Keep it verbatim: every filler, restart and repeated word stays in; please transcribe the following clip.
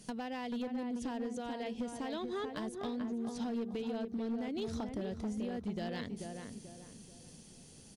محور علی بن موسی رضا علیه السلام هم از آن روزهای به یاد ماندنی خاطرات زیادی دارند.